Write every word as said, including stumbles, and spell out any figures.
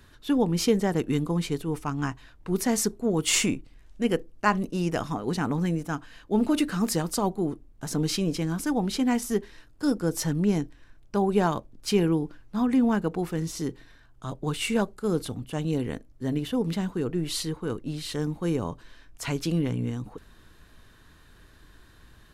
所以我们现在的员工协助方案不再是过去那个单一的哈。我想龙生你知道，我们过去可能只要照顾什么心理健康，所以我们现在是各个层面都要介入。然后另外一个部分是呃，我需要各种专业人人力，所以我们现在会有律师，会有医生，会有财经人员。